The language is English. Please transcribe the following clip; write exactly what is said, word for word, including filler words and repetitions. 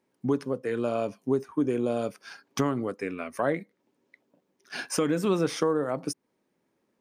with what they love, with who they love, doing what they love, right? So this was a shorter episode.